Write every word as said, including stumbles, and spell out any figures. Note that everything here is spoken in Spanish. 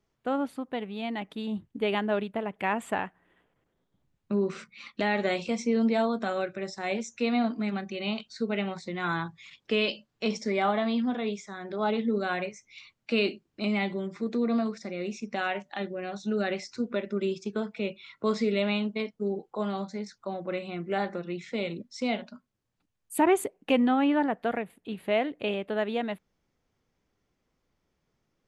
Todo súper bien aquí, llegando ahorita a la casa. Uf, la verdad es que ha sido un día agotador, pero ¿sabes qué me, me mantiene súper emocionada? Que estoy ahora mismo revisando varios lugares que en algún futuro me gustaría visitar, algunos lugares súper turísticos que posiblemente tú conoces, como por ejemplo la Torre Eiffel, ¿cierto? ¿Sabes que no he ido a la Torre Eiffel? Eh, todavía me